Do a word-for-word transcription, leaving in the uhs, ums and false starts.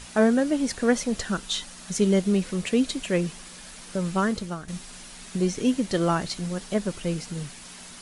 I remember his caressing touch as he led me from tree to tree, from vine to vine, and his eager delight in whatever pleased me.